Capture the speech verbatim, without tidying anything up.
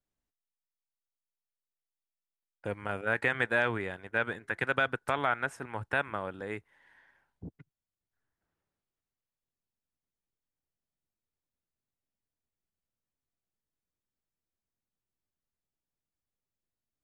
طب ما ده جامد قوي يعني، ده ب... انت كده بقى بتطلع الناس المهتمة ولا ايه؟